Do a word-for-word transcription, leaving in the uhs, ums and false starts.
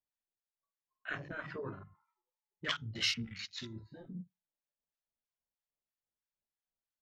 Ata tura iqeddacen-ik ttewten.